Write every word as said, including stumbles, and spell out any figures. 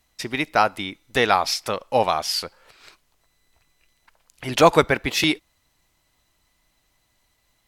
possibilità di The Last of Us. Il gioco è per P C